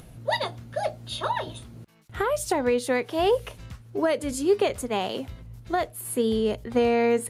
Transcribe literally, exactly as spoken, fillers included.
What a good choice. Hi, Strawberry Shortcake. What did you get today? Let's see, there's